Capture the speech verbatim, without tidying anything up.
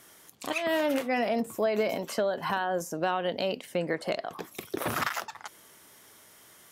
And you're going to inflate it until it has about an eight finger tail.